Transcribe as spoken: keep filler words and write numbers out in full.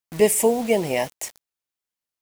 befogenhet